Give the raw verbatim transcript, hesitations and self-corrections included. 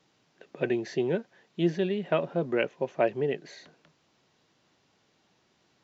the budding singer easily held her breath for five minutes